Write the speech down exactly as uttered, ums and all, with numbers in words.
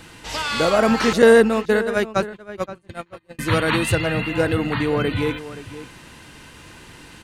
ndabaramukije nongera ndabaye bagenzi ba radio Isanganiro mu kiganiro umudiho wa reggae